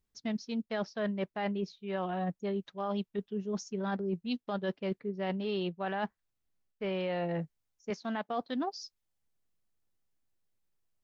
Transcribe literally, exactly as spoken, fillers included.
même si une personne n'est pas née sur un territoire, il peut toujours s'y rendre et vivre pendant quelques années. Et voilà, c'est euh, c'est son appartenance.